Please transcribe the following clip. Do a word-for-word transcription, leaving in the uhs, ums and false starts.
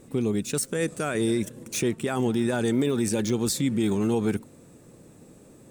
quello che ci aspetta e cerchiamo di dare il meno disagio possibile con un nuovo percorso.